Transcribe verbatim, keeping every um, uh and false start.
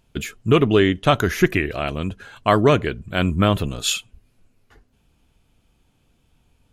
notably Takashiki Island, are rugged and mountainous.